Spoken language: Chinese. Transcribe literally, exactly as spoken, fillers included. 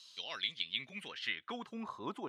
九二零影音工作室沟通合作